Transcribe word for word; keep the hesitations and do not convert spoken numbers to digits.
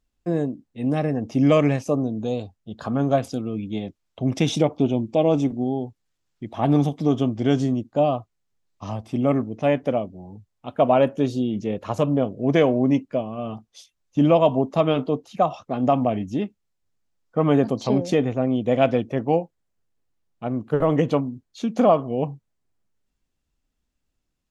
는 옛날에는 딜러를 했었는데 이 가면 갈수록 이게 동체 시력도 좀 떨어지고 이 반응 속도도 좀 느려지니까 아 딜러를 못 하겠더라고. 아까 말했듯이 이제 다섯 명 오 대 오니까 딜러가 못하면 또 티가 확 난단 말이지. 그러면 이제 또 그치. 정치의 대상이 내가 될 테고 난 그런 게 좀 싫더라고.